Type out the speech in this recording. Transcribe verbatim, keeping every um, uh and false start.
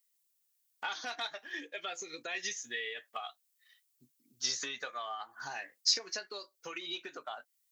あははやっぱそこ大事っすね。やっぱ自炊とかは。はい。しかもちゃんと鶏肉とか